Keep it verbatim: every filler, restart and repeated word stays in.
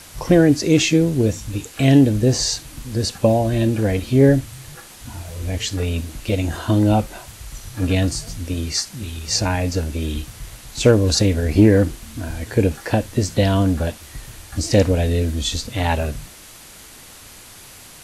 clearance issue with the end of this this ball end right here. Uh, we're actually getting hung up against the, the sides of the servo saver here. Uh, I could have cut this down, but instead what I did was just add a